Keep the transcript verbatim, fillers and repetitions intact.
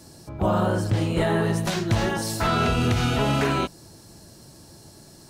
Was the endless